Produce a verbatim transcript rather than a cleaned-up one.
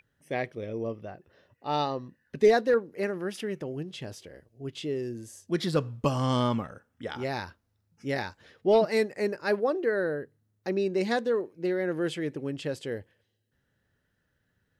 Exactly. I love that. Um, but they had their anniversary at the Winchester, which is which is a bummer. Yeah. Yeah. Yeah. Well, and and I wonder, I mean, they had their their anniversary at the Winchester.